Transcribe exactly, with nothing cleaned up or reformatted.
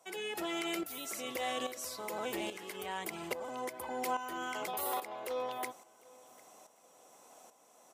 Neman kisilar soyayya ne kuwa.